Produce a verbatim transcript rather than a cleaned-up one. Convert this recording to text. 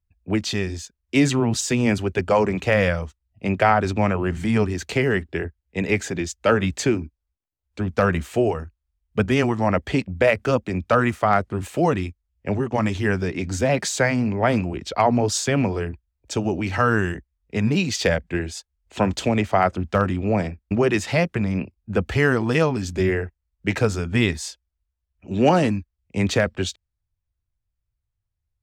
which is Israel sins with the golden calf, and God is going to reveal his character in Exodus thirty-two through thirty-four. But then we're going to pick back up in thirty-five through forty, and we're going to hear the exact same language, almost similar to what we heard in these chapters from twenty-five through thirty-one. What is happening, the parallel is there because of this. One, in chapters